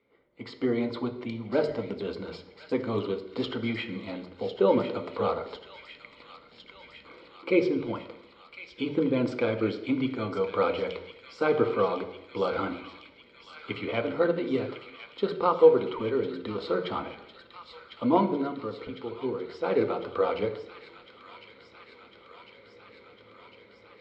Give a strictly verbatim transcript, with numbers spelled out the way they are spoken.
experience with the rest of the business that goes with distribution and fulfillment of the product. Case in point, Ethan Van Sciver's Indiegogo project, Cyberfrog Blood Honey. If you haven't heard of it yet, just pop over to Twitter and do a search on it. Among the number of people who are excited about the project